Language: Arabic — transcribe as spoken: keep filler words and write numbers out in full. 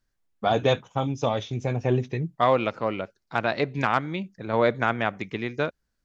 بعدها ب خمسة وعشرين سنه خلف تاني. اقول لك اقول لك انا ابن عمي اللي هو ابن عمي عبد الجليل ده